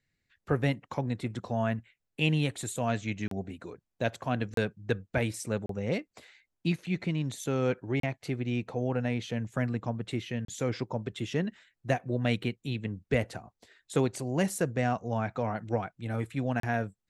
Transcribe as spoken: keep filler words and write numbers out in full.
prevent cognitive decline. Any exercise you do will be good. That's kind of the, the base level there. If you can insert reactivity, coordination, friendly competition, social competition, that will make it even better. So it's less about like, all right, right, you know, if you want to have